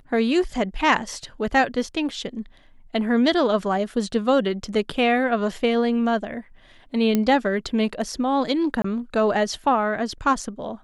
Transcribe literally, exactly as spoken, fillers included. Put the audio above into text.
Her youth had passed without distinction, and her middle of life was devoted to the care of a failing mother, and the endeavor to make a small income go as far as possible.